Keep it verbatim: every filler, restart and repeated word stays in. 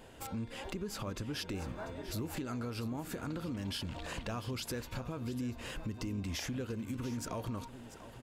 die bis heute bestehen. So viel Engagement für andere Menschen. Da huscht selbst Papa Willi, mit dem die Schülerin übrigens auch noch